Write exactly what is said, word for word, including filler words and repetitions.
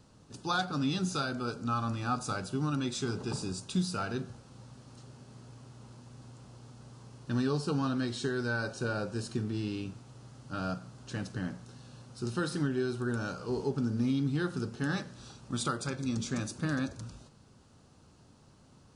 It's black on the inside but not on the outside, so we want to make sure that this is two-sided. And we also want to make sure that uh, this can be uh, transparent. So the first thing we're going to do is we're going to open the name here for the parent. We're going to start typing in transparent.